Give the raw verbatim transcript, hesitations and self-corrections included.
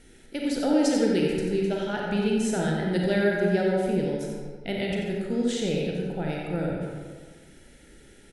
It was always a relief to leave the hot beating sun and the glare of the yellow fields and enter the cool shade of the quiet grove.